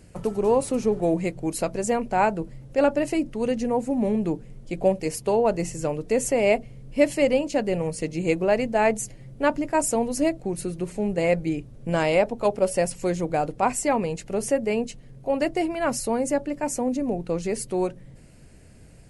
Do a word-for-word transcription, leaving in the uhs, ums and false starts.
Mato Grosso julgou o recurso apresentado pela Prefeitura de Novo Mundo, que contestou a decisão do T C E referente à denúncia de irregularidades na aplicação dos recursos do Fundeb. Na época, o processo foi julgado parcialmente procedente, com determinações e aplicação de multa ao gestor.